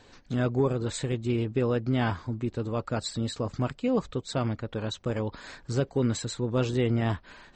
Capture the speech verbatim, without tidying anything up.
города среди бела дня убит адвокат Станислав Маркелов, тот самый, который оспаривал законность освобождения